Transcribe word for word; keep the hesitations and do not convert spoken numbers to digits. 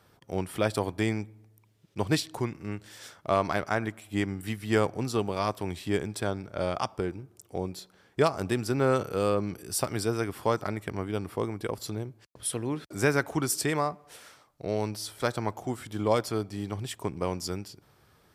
und vielleicht auch den noch nicht Kunden ähm, einen Einblick gegeben, wie wir unsere Beratung hier intern äh, abbilden. Und ja, in dem Sinne, ähm, es hat mich sehr, sehr gefreut, Annika, mal wieder eine Folge mit dir aufzunehmen. Absolut. Sehr, sehr cooles Thema und vielleicht auch mal cool für die Leute, die noch nicht Kunden bei uns sind.